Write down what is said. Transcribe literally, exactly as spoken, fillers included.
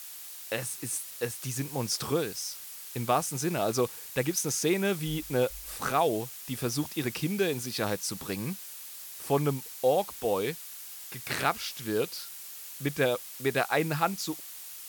es ist, es, die sind monströs. Im wahrsten Sinne. Also, da gibt es eine Szene, wie eine Frau, die versucht, ihre Kinder in Sicherheit zu bringen, von einem Ork-Boy gekrapscht wird, mit der, mit der einen Hand so